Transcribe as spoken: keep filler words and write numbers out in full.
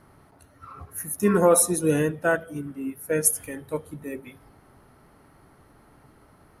Fifteen horses were entered in the first Kentucky Derby.